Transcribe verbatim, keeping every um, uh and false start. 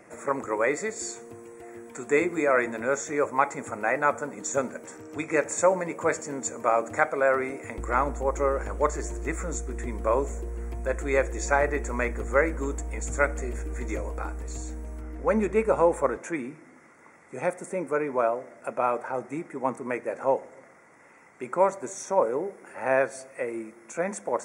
From Croasis. Today we are in the nursery of Martin van Nijnatten in Zundert. We get so many questions about capillary and groundwater and what is the difference between both that we have decided to make a very good instructive video about this. When you dig a hole for a tree, you have to think very well about how deep you want to make that hole. Because the soil has a transport